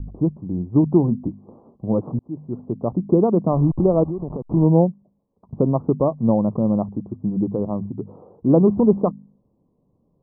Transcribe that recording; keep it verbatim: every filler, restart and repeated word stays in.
avec les autorités. On va cliquer sur cet article qui a l'air d'être un replay radio, donc à tout moment, ça ne marche pas. Non, on a quand même un article qui nous détaillera un petit peu. La notion d'escarpement.